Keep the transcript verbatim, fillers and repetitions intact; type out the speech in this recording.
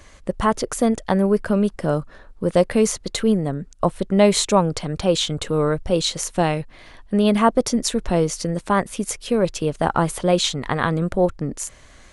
The Patuxent and the Wicomico, with their coasts between them, offered no strong temptation to a rapacious foe, and the inhabitants reposed in the fancied security of their isolation and unimportance.